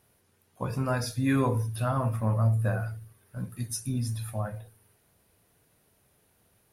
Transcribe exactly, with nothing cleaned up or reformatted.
Quite a nice view of the town from up there, and it's easy to find.